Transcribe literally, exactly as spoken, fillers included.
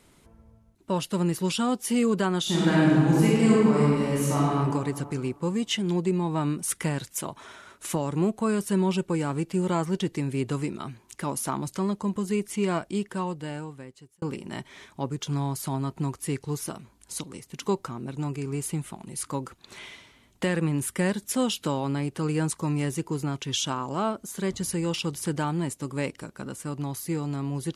Poštovani slušaoci, u današnjem vremenu muzike u kojem je s vama Gorica Pilipović nudimo vam skerco, formu koja se može pojaviti u različitim vidovima, kao samostalna kompozicija i kao deo veće celine, obično sonatnog ciklusa, solističkog, kamernog ili simfonijskog. Termin skerco, što na italijanskom jeziku znači šala, sreće se još od sedamnaestog veka, kada se odnosio na muzičku